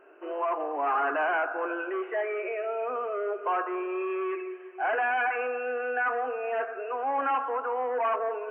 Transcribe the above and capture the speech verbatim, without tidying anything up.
وهو على كل شيء قدير. ألا إنهم يثنون صدورهم